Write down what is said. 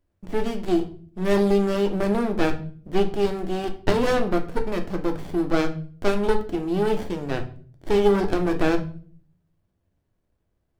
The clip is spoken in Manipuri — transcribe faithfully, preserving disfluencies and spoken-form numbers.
ꯖꯨꯔꯤꯒꯤ ꯉꯜꯂꯤꯉꯩ ꯃꯅꯨꯡꯗ ꯕ꯭ꯔꯤꯇꯦꯟꯒꯤ ꯑꯌꯥꯝꯕ ꯈꯨꯠꯅ ꯊꯕꯛ ꯁꯨꯕ ꯀꯥꯡꯂꯨꯞꯀꯤ ꯃꯤꯑꯣꯏꯁꯤꯡꯅ ꯆꯌꯣꯜ ꯑꯃꯗ